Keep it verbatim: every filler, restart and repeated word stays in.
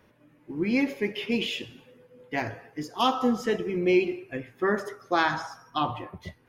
Reification data is often said to be made a first-class object.